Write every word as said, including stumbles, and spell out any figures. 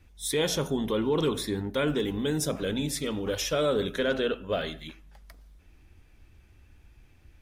Se halla junto al borde occidental de la inmensa planicie amurallada del cráter Bailly.